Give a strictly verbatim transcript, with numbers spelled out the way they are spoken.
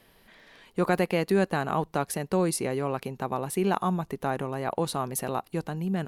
joka tekee työtään auttaakseen toisia jollakin tavalla sillä ammattitaidolla ja osaamisella, jota nimenomaan